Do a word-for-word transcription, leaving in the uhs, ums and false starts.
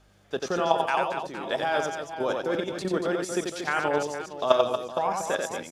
the Trinnov Altitude. It has, what, thirty-two or thirty-six channels of processing